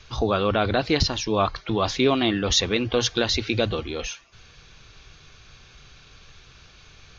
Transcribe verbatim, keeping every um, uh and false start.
jugadora gracias a su actuación en los eventos clasificatorios.